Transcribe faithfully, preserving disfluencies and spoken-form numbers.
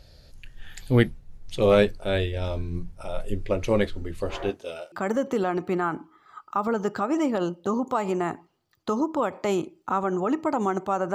We, so I, I um, uh, in Plantronics when we first did that. கடிதத்தில் அனுப்பினான். அவளது கவிதைகள் தொகுப்பாகின. தொகுப்பு அட்டை அவன் ஒளிப்படம் அனுப்பாததால்